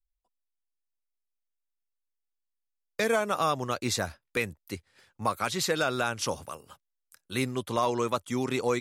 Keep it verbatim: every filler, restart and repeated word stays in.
Eräänä aamuna isä, Pentti, makasi selällään sohvalla. Linnut lauloivat juuri